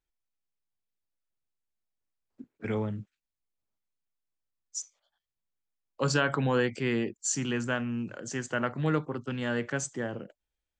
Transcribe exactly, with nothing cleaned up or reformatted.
Pero bueno. O sea, como de que si les dan, si está la, como la oportunidad de castear